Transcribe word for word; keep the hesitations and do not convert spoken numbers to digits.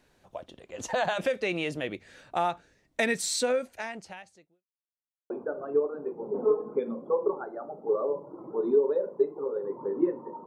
Quite two decades. fifteen years maybe. Uh, and it's so fantastic. Ahorita no hay orden de conducción que nosotros hayamos podido ver dentro del expediente.